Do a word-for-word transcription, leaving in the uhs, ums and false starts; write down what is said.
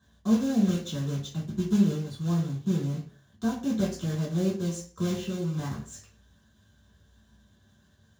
Over in nature, which at the beginning was warm and humid, Doctor Dexter had laid this glacial mask.